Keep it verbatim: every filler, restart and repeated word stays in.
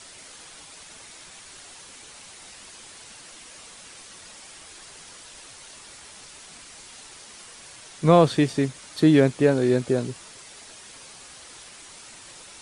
No, sí, sí, sí, yo entiendo, yo entiendo.